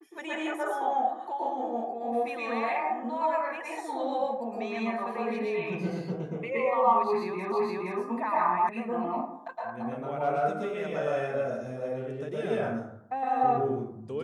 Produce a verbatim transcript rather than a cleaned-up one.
fritas com, com, com filé, nossa, pensa um lobo comendo. Eu falei, gente, pelo amor de Deus, Deus, Deus, nunca mais, ainda não. Minha namorada também, ela era, ela era vegetariana. Ah,